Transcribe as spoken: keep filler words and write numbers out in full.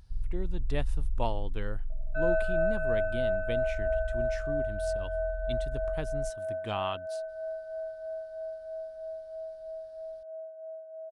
After the death of Balder, Loki never again ventured to intrude himself into the presence of the gods.